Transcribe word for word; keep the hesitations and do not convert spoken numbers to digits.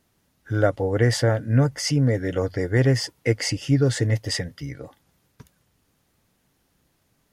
La pobreza no exime de los deberes exigidos en este sentido.